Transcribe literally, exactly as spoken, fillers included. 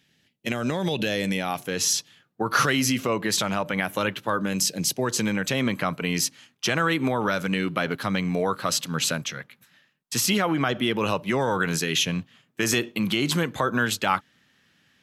In our normal day in the office, we're crazy focused on helping athletic departments and sports and entertainment companies generate more revenue by becoming more customer-centric. To see how we might be able to help your organization, visit engagement partners dot com.